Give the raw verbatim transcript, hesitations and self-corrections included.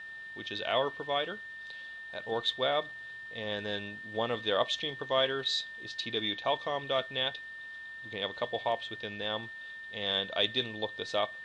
which is our provider at OryxWeb, and then one of their upstream providers is T W Telcom dot net. You can have a couple hops within them, and I didn't look this up.